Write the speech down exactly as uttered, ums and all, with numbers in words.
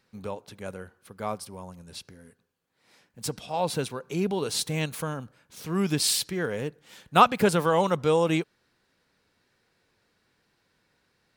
and built together for God's dwelling in the Spirit. And so Paul says we're able to stand firm through the Spirit, not because of our own ability,